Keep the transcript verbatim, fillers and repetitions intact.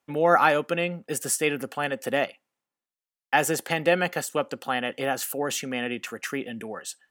more eye-opening is the state of the planet today. As this pandemic has swept the planet, it has forced humanity to retreat indoors.